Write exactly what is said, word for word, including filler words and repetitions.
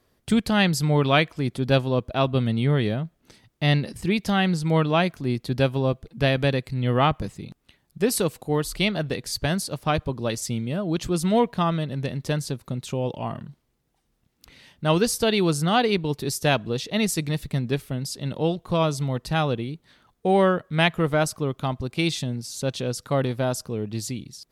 two times more likely to develop albuminuria, and three times more likely to develop diabetic neuropathy. This, of course, came at the expense of hypoglycemia, which was more common in the intensive control arm. Now, this study was not able to establish any significant difference in all-cause mortality or macrovascular complications such as cardiovascular disease.